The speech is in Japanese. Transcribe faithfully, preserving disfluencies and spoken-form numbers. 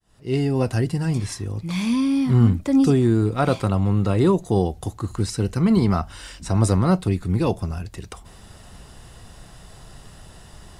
栄養が足りてないんですよ、ねうん、本当にという新たな問題をこう克服するために今さまざまな取り組みが行われていると。